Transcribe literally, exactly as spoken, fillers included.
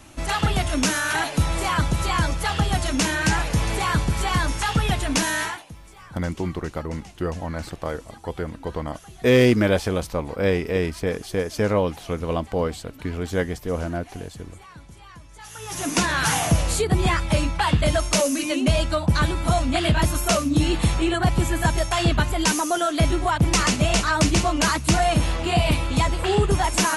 Hänen Tunturikadun työhuoneessa tai kotona, kotona? Ei meillä sellaista ollut. Ei, ei. Se, se, se rooli oli tavallaan poissa. Kyllä se oli selkeästi ohjaajanäyttelijä silloin.